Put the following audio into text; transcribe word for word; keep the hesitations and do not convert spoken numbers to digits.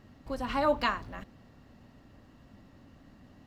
กูจะให้โอกาสนะ